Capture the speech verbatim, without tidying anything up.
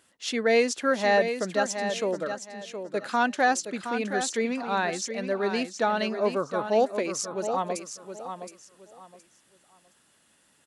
She raised her head raised from Dustin's shoulder. shoulder. The contrast the between contrast her streaming between eyes streaming and the relief dawning over her whole face was almost. Was almost